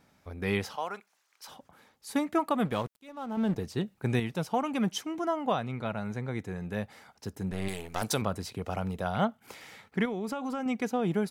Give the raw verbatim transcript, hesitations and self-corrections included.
내일 서른 서, 수행평가면 몇 개만 하면 되지? 근데 일단 서른 개면 충분한 거 아닌가라는 생각이 드는데 어쨌든 내일 만점 받으시길 바랍니다. 그리고 오사구사님께서 이럴